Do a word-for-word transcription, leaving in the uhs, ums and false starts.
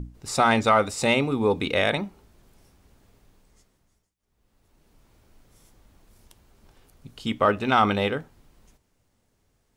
The signs are the same, we will be adding. We keep our denominator.